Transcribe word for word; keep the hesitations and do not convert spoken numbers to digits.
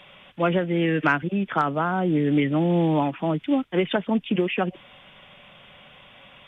Moi, j'avais mari, travail, maison, enfants et tout. Hein. J'avais soixante kilos, je suis arrivée.